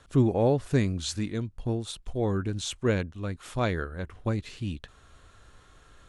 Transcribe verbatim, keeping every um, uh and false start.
Through all things the impulse poured and spread like fire at white heat.